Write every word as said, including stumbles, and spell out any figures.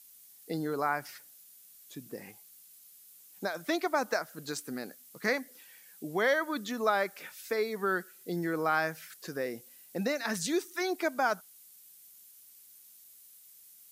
in your life today? Now, think about that for just a minute, okay? Where would you like favor in your life today? And then as you think about